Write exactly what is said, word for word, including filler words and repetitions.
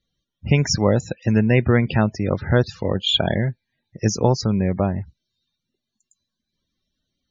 Hinksworth, in the neighbouring county of Hertfordshire, is also nearby.